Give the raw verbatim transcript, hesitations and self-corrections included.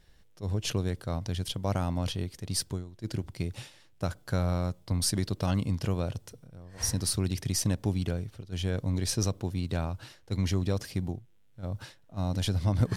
toho člověka, takže třeba rámaři, kteří spojují ty trubky, tak to musí být totální introvert. Jo. Vlastně to jsou lidi, kteří si nepovídají, protože on, když se zapovídá, tak může udělat chybu. Jo. A takže tam máme